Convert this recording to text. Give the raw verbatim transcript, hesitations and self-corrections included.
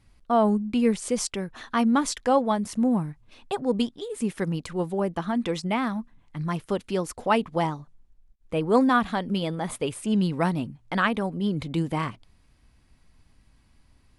Oh, dear sister, I must go once more. It will be easy for me to avoid the hunters now, and my foot feels quite well. They will not hunt me unless they see me running, and I don't mean to do that."